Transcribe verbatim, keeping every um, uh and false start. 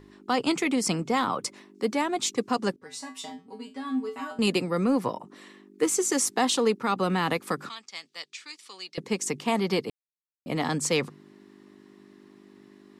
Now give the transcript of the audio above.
By introducing doubt, the damage to public perception will be done without needing removal. This is especially problematic for content that truthfully depicts a candidate in an unsavory